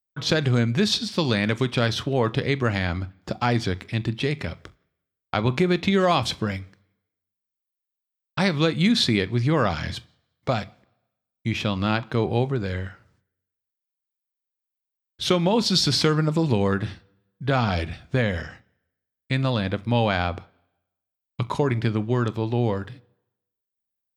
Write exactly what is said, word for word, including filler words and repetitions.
Lord said to him, "This is the land of which I swore to Abraham, to Isaac, and to Jacob. I will give it to your offspring. I have let you see it with your eyes, but you shall not go over there." So Moses, the servant of the Lord, died there in the land of Moab, according to the word of the Lord,